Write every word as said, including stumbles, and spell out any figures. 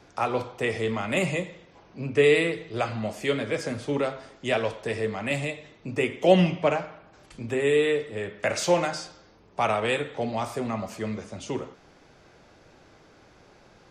a los tejemanejes de las mociones de censura y a los tejemanejes de compra de eh, personas para ver cómo hace una moción de censura.